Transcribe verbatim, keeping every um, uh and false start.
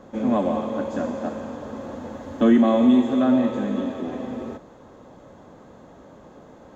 평화와 같지 않다. 너희 마음이 혼란해지는 일도